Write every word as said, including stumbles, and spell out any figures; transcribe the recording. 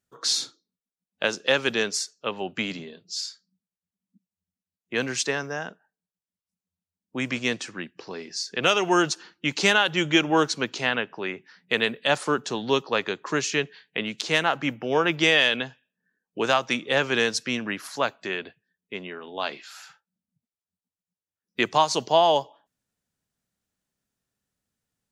works as evidence of obedience. You understand that? We begin to replace. In other words, you cannot do good works mechanically in an effort to look like a Christian, and you cannot be born again without the evidence being reflected in your life. The Apostle Paul